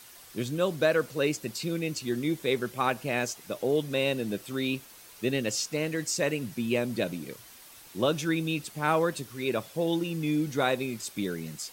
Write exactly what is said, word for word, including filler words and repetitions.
There's no better place to tune into your new favorite podcast, The Old Man and the Three, than in a standard-setting B M W. Luxury meets power to create a wholly new driving experience.